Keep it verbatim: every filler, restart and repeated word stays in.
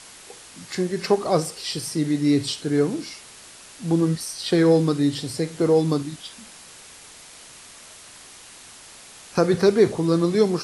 Çünkü çok az kişi C B D yetiştiriyormuş. Bunun bir şey olmadığı için, sektör olmadığı için. Tabii tabii kullanılıyormuş.